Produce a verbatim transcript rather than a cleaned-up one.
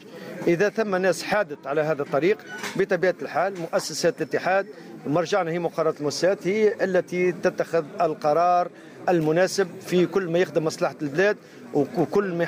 إذا ثم ناس حادت على هذا الطريق بطبيعة الحال مؤسسات الاتحاد مرجعنا هي مقررات المؤسسات هي التي تتخذ القرار المناسب في كل ما يخدم مصلحة البلاد وكل ما